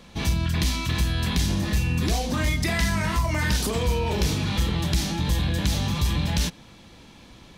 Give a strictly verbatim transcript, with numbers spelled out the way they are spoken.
Won't break down all my clothes.